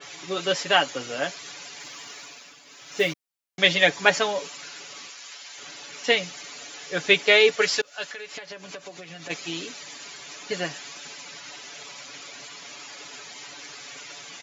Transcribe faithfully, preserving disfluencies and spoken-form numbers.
da cidade, estás a ver? Sim. Imagina, começam... Sim. Eu fiquei, por isso acredito que haja muita pouca gente aqui. Quer dizer...